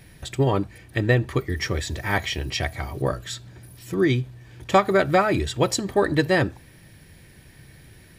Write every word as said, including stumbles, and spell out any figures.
Just one, and then put your choice into action and check how it works. Three, talk about values. What's important to them?